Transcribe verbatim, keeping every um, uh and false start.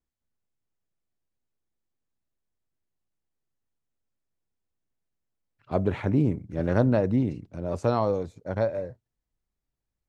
عبد الحليم يعني غنى قديم، انا اصلا أغ-